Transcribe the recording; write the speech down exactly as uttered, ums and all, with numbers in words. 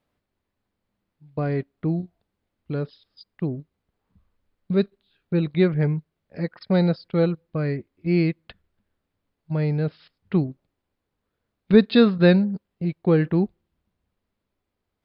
by two plus two, which will give him x minus twelve by eight minus two, which is then equal to